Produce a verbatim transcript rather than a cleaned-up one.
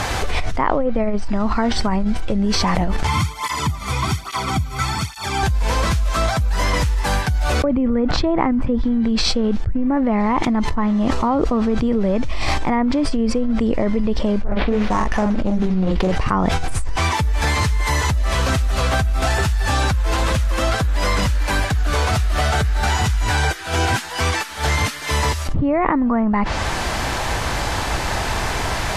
That way there is no harsh lines in the shadow. For the lid shade, I'm taking the shade Primavera and applying it all over the lid, and I'm just using the Urban Decay brushes that come in the Naked palettes. Here I'm going back